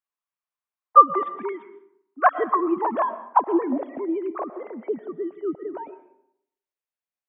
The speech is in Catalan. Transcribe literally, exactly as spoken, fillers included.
La comunitat ha de tenir més de competències sobre el seu treball.